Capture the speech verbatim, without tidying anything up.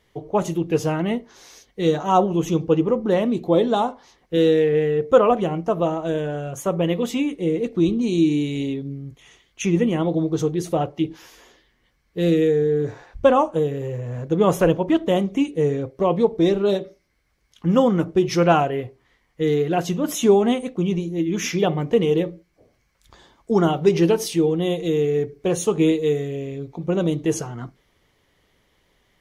quasi tutte sane, eh, ha avuto sì un po' di problemi qua e là, eh, però la pianta va, eh, sta bene così e, e quindi mh, ci riteniamo comunque soddisfatti. Eh, però eh, dobbiamo stare un po' più attenti eh, proprio per non peggiorare eh, la situazione e quindi di, di riuscire a mantenere una vegetazione eh, pressoché eh, completamente sana.